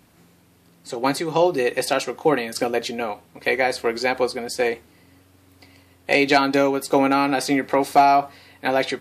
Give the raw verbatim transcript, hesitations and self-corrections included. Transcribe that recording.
So once you hold it, it starts recording. It's going to let you know. Okay, guys? For example, it's going to say, hey, John Doe, what's going on? I seen your profile, and I liked your